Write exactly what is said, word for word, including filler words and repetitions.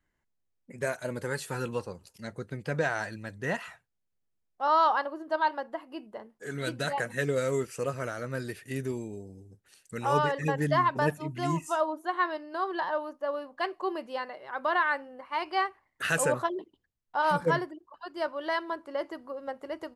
ده انا ما تابعتش فهد البطل، انا كنت متابع المداح. اه انا كنت متابعه المداح جدا المداح كان جدا. حلو قوي بصراحه، والعلامه اللي في ايده، وان هو اه بيقابل المداح بنات بس وك- وف- ابليس. وصحى من النوم، لا وز- وكان كوميدي يعني عباره عن حاجه. هو حسن. خالد. اه خالد الكوميديا بيقول لها اما انت لقيت الج- ما انت لقيت